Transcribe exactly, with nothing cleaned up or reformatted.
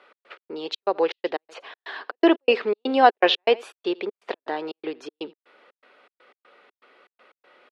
Нечего больше дать, который, по их мнению, отражает степень страдания людей.